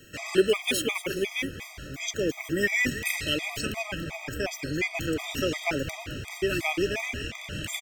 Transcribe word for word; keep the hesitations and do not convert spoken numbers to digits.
Λοιπόν, στο παιχνίδι, στο παιχνίδι, παλέψαμε αυτή τη στιγμή, το δεκάλεπτο. Ήταν καλύτερα.